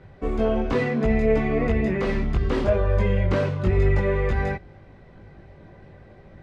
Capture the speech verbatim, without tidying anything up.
Happy birthday.